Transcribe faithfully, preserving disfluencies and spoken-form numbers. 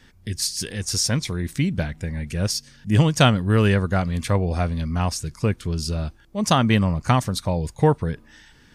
It's it's a sensory feedback thing, I guess. The only time it really ever got me in trouble having a mouse that clicked was uh, one time being on a conference call with corporate.